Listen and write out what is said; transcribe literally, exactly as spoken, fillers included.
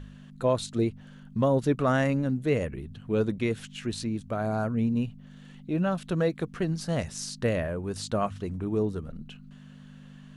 Costly, multiplying and varied were the gifts received by Irene, enough to make a princess stare with startling bewilderment.